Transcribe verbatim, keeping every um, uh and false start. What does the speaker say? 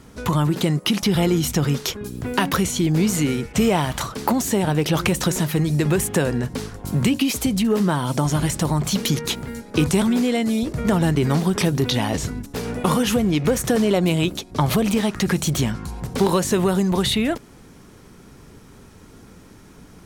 pour un week-end culturel et historique. Appréciez musées, théâtres, concerts avec l'Orchestre symphonique de Boston. Dégustez du homard dans un restaurant typique. Et terminez la nuit dans l'un des nombreux clubs de jazz. Rejoignez Boston et l'Amérique en vol direct quotidien. Pour recevoir une brochure,